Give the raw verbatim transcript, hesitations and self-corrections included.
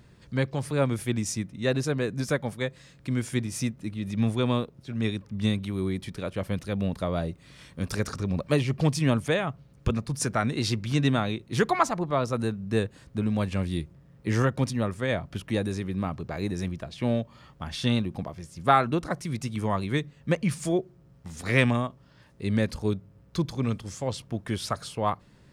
Mes confrères me félicitent. Il y a de ces de ces confrères qui me félicitent et qui me disent, bon, vraiment, tu le mérites bien, Guy, oui, oui, tu, tu as fait un très bon travail, un très, très, très bon travail. Mais je continue à le faire pendant toute cette année et j'ai bien démarré. Je commence à préparer ça dès, dès, dès le mois de janvier. Et je vais continuer à le faire, puisqu'il y a des événements à préparer, des invitations, machin, le compas festival, d'autres activités qui vont arriver. Mais il faut vraiment mettre toute notre force pour que ça soit